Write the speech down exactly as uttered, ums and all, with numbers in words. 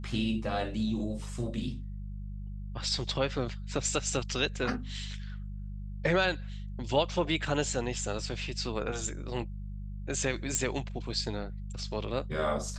Pedaliophobie. Was zum Teufel? Was ist das, das dritte? Ich meine, Wortphobie kann es ja nicht sein. Das wäre viel zu. Das ist, so ein, ist sehr, ist sehr unprofessionell, das Wort, oder? Ja, es